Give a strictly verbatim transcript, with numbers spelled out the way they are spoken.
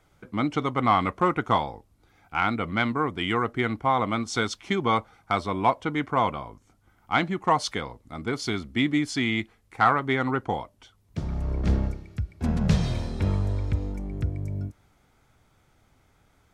to the Banana Protocol. And a member of the European Parliament says Cuba has a lot to be proud of. I'm Hugh Crosskill, and this is B B C Caribbean Report.